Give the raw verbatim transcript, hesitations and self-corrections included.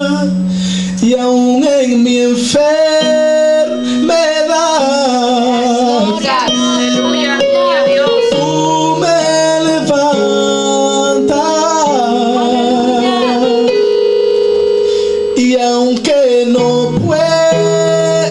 y aún en mi enfermedad tú me levantas, y aunque no pueda